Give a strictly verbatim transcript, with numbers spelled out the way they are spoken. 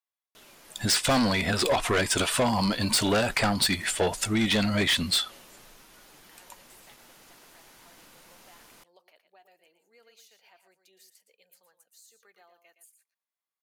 His family has operated a farm in Tulare County for three generations. Look at whether they really should have reduced the influence of superdelegates